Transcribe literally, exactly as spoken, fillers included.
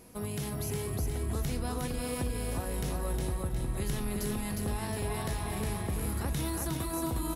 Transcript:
Catching some